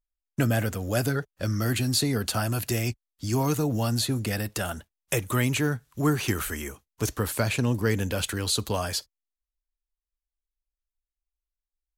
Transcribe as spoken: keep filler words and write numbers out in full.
No matter the weather, emergency, or time of day, you're the ones who get it done. At Grainger, we're here for you with professional-grade industrial supplies.